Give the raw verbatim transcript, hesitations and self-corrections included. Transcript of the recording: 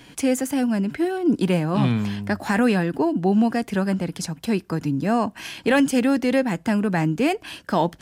에서 사용하는 표현이래요. 음. 그러니까 괄호 열고 뭐뭐가 들어간다 이렇게 적혀 있거든요. 이런 재료들을 바탕으로 만든 그 업체